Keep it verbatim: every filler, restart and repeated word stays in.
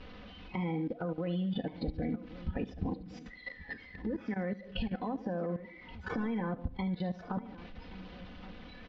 and a range of different price points. Listeners can also sign up and just up